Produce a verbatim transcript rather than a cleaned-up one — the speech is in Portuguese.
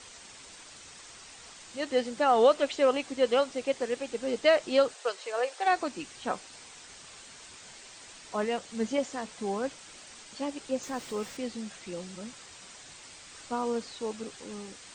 Meu Deus, então a outra que esteve ali cuidando dele, não sei o que, de repente, até, e ele, pronto, chega lá e encarar contigo, tchau. Olha, mas esse ator, já vi que esse ator fez um filme que fala sobre uh,